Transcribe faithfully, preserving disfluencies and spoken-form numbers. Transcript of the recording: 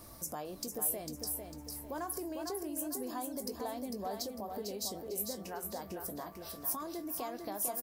by eighty percent. One of the major reasons behind the decline in vulture population is the drug diclofenac, found in the carcass of